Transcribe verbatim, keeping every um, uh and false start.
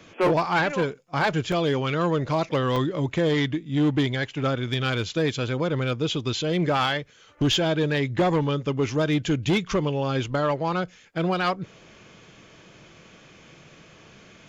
So, well, I have know, to I have to tell you, when Irwin Cotler okayed you being extradited to the United States, I said, wait a minute, this is the same guy who sat in a government that was ready to decriminalize marijuana and went out